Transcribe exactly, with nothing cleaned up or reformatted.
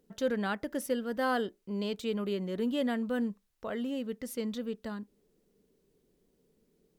மற்றொரு நாட்டுக்குச் செல்வதால் நேற்று என்னுடைய நெருங்கிய நண்பன் பள்ளியை விட்டு சென்று விட்டான்.